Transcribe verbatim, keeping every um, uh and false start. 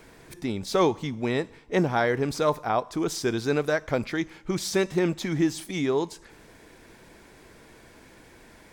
So he went and hired himself out to a citizen of that country who sent him to his fields.